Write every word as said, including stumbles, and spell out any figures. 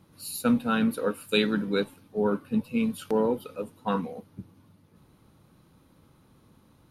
Sometimes are flavored with or contain swirls of caramel.